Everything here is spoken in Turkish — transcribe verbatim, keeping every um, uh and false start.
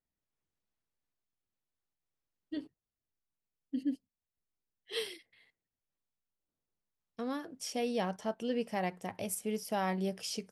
Ama şey ya tatlı bir karakter. Espritüel, yakışıklı.